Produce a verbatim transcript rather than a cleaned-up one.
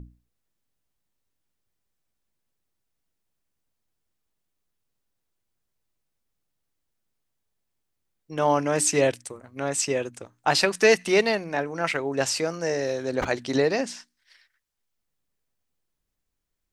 No, no es cierto, no es cierto. ¿Allá ustedes tienen alguna regulación de, de los alquileres?